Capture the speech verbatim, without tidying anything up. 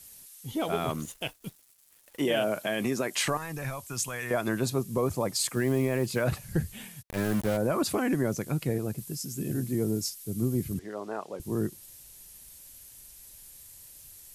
Yeah, what um, was that? Yeah, and he's like trying to help this lady out, and they're just both like screaming at each other. And uh, that was funny to me. I was like, okay, like if this is the energy of this the movie from here on out, like we're